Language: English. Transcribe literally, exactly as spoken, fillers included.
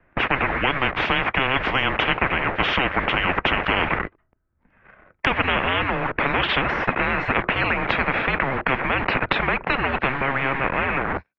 twenty-one that safeguards the integrity of the sovereignty of Tuvalu. Governor Arnold Palucis is appealing to the federal government to make the Northern Mariana Islands